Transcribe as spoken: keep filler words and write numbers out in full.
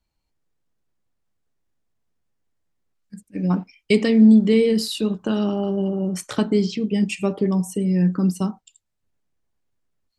Instagram. Et tu as une idée sur ta stratégie ou bien tu vas te lancer euh, comme ça?